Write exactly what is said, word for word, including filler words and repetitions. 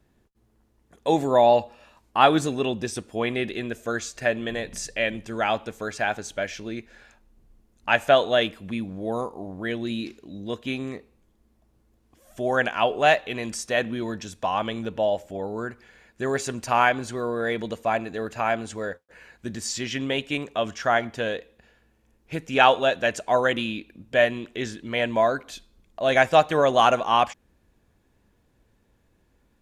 Overall, I was a little disappointed in the first ten minutes and throughout the first half especially. I felt like we weren't really looking for an outlet, and instead we were just bombing the ball forward. There were some times where we were able to find it. There were times where the decision-making of trying to hit the outlet that's already been is man-marked. Like, I thought there were a lot of options.